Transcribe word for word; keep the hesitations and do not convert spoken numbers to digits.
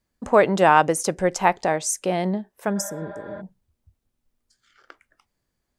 Important job is to protect our skin from sunburn.